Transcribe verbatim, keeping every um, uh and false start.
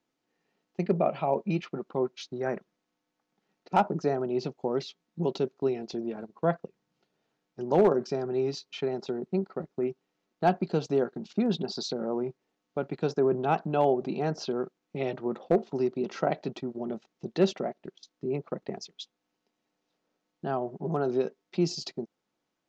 Think about how each would approach the item. Top examinees, of course, will typically answer the item correctly. And lower examinees should answer it incorrectly, not because they are confused necessarily, but because they would not know the answer and would hopefully be attracted to one of the distractors, the incorrect answers. Now, one of the pieces to consider